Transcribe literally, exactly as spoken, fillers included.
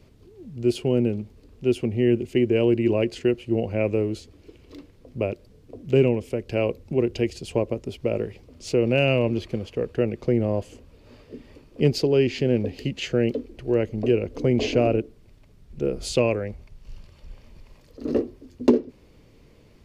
this one and this one here that feed the L E D light strips, you won't have those, but they don't affect how what it takes to swap out this battery. So now I'm just going to start trying to clean off insulation and heat shrink to where I can get a clean shot at the soldering.